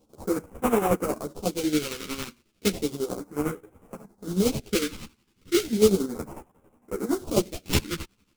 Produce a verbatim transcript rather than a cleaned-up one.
So it's kind of like a, a couple years ago, fifty years, right? In this case, he's living this. But it looks like